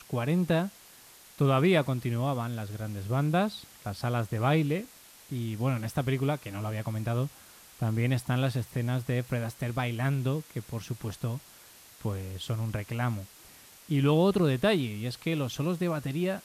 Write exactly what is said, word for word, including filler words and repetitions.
cuarenta todavía continuaban las grandes bandas, las salas de baile y bueno, en esta película, que no lo había comentado, también están las escenas de Fred Astaire bailando, que por supuesto pues son un reclamo. Y luego otro detalle, y es que los solos de batería